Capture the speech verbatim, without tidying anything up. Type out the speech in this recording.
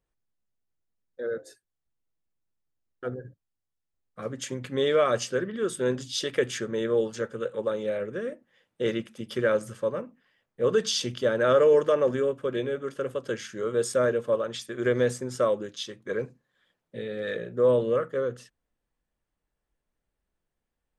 Evet. Tabii. Abi çünkü meyve ağaçları biliyorsun önce çiçek açıyor meyve olacak olan yerde. Erikti, kirazdı falan. E o da çiçek yani. Ara oradan alıyor o poleni öbür tarafa taşıyor vesaire falan. İşte üremesini sağlıyor çiçeklerin. E, doğal olarak evet.